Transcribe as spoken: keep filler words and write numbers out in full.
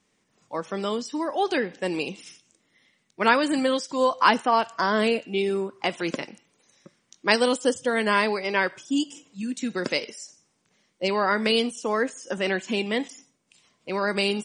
or from those who are older than me. When I was in middle school, I thought I knew everything. My little sister and I were in our peak YouTuber phase. They were our main source of entertainment. They were our main